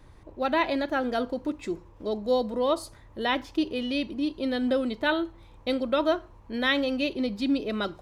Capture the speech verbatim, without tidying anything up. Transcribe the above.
wada e natal ngal ko puccu go gobros laajiki e leeɓi ɗi ina dawni tal e ngu doga nangue ngue ina jimmi e maggo